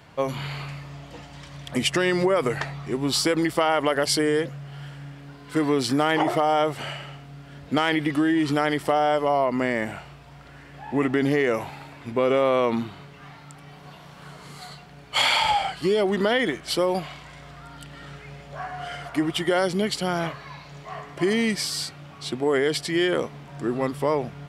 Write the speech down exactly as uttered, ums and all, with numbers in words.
Uh, extreme weather. It was seventy-five, like I said. If it was ninety-five, ninety degrees, ninety-five, oh man, would have been hell. But um, yeah, we made it. So get with you guys next time. Peace. It's your boy S T L three one four.